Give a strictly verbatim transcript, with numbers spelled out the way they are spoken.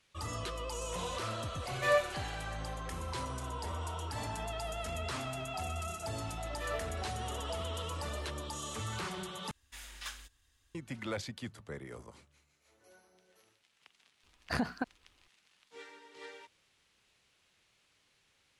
Την κλασική του περίοδο.